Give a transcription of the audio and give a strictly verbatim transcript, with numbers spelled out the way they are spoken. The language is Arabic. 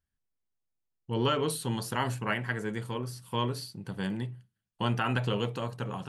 والله بص، هم الصراحه مش مراعين حاجه زي دي خالص خالص، انت فاهمني. هو انت عندك لو غبت اكتر